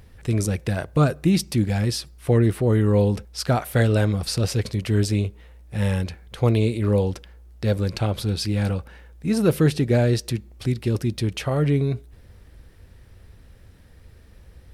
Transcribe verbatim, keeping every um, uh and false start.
things like that. But these two guys, forty-four-year-old Scott Fairlem of Sussex, New Jersey, and twenty-eight-year-old Devlin Thompson of Seattle, these are the first two guys to plead guilty to charging